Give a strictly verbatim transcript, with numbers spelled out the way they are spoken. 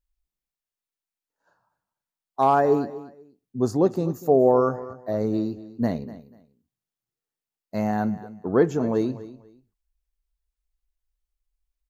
I was looking for a name, and originally